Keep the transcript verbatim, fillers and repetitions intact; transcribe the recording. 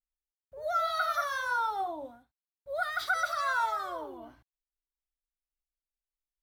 Whoa! Whoa!